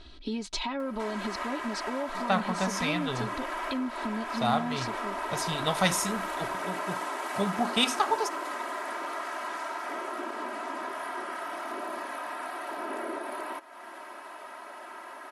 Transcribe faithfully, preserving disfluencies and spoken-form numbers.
He is terrible in his greatness, awful tá acontecendo, sabe? Assim, não faz sentido. Por que isso tá acontecendo?